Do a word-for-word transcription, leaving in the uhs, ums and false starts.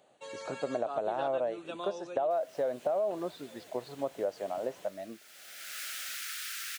discúlpeme la no, palabra, y cosas, daba, se aventaba uno sus discursos motivacionales también